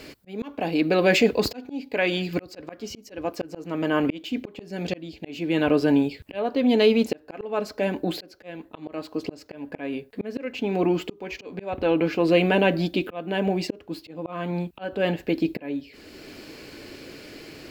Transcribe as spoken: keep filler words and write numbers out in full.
Vyjma Prahy byl ve všech ostatních krajích v roce dva tisíce dvacet zaznamenán větší počet zemřelých než živě narozených. Relativně nejvíce v Karlovarském, Ústeckém a Moravskoslezském kraji. K meziročnímu růstu počtu obyvatel došlo zejména díky kladnému výsledku stěhování, ale to jen v pěti krajích.